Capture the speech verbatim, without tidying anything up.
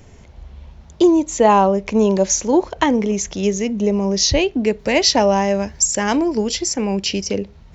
инициалы книга вслух английский язык для малышей г п шалаева самый лучший самоучитель